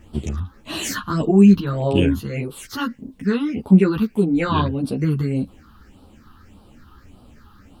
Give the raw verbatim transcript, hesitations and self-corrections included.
아, 오히려 예. 이제 후작을 공격을 했군요. 네. 먼저. 네네.